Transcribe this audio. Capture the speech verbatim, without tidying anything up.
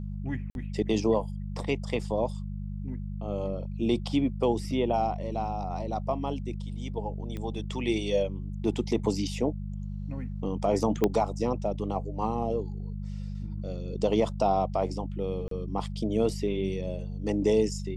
Oui, oui. C'est des joueurs très, très forts. Oui. Euh, l'équipe aussi, elle a, elle a, elle a pas mal d'équilibre au niveau de, tous les, euh, de toutes les positions. Oui. Euh, par exemple, au gardien, tu as Donnarumma. Euh, derrière, tu as par exemple Marquinhos et euh, Mendes et